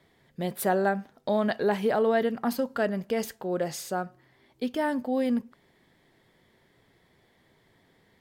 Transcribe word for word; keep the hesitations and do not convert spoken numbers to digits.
Metsällä on lähialueiden asukkaiden keskuudessa ikään kuin